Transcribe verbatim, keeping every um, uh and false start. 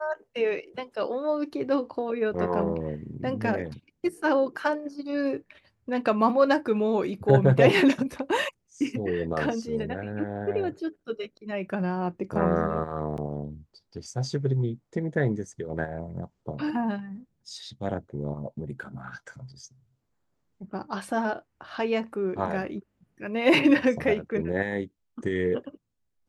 っていう、なんか思うけど、紅葉とかも。うん、なんか、ね、季節さを感じる、なんか間もなくもう行こうみたいな、なんかそうなん感じで、なんかゆっくりはちょっとできないかなって感じで。ちょっと久しぶりに行ってみたいんですけどね。やっぱ、はい、しばらくは無理かなって感じですね。やっぱ朝早くがいいですかね。はい、なんか行くの。ね、行って、